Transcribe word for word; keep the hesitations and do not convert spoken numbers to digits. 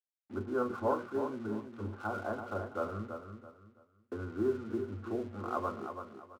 Mit ihren Vorschlägen bin ich zum Teil einverstanden, in wesentlichen Punkten aber nicht.